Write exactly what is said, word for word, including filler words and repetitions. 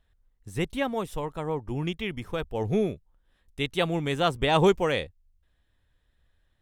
যেতিয়া মই চৰকাৰৰ দুৰ্নীতিৰ বিষয়ে পঢ়োঁ তেতিয়া মোৰ মেজাজ বেয়া হৈ পৰে।